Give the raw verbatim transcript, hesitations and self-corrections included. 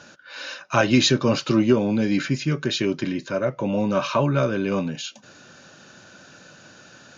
Allí se construyó un edificio que se utilizará como una jaula de leones.